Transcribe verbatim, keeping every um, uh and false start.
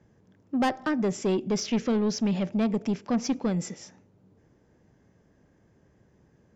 But others say the stiffer loss may have negative consequences.